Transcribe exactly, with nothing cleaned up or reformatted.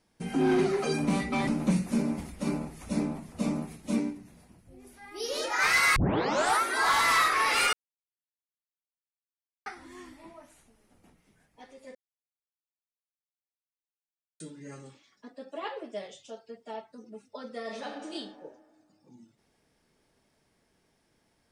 А то правда, що ти, тату, був одержав двійку?